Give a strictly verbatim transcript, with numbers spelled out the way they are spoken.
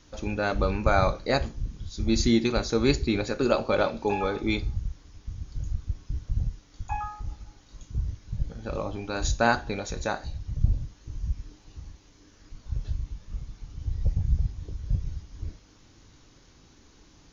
chúng ta bấm vào ét vê xê tức là service thì nó sẽ tự động khởi động cùng với Win. Sau đó chúng ta start thì nó sẽ chạy.